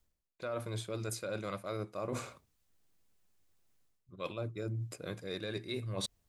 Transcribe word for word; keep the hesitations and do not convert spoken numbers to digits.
تعرف ان السؤال ده اتسأل لي وانا في قعدة التعارف؟ والله بجد قامت قايله لي ايه مواصلات